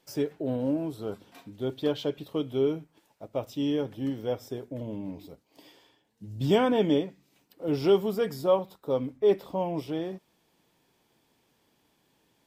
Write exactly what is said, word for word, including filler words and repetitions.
verset onze de Pierre chapitre deux, à partir du verset onze. « Bien-aimés, je vous exhorte comme étrangers